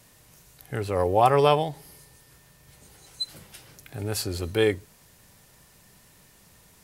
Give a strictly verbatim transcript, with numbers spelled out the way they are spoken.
Here's our water level. And this is a big